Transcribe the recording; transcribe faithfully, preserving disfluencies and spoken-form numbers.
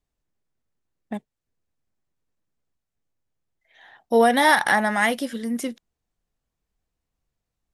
هو انا انا معاكي في اللي انت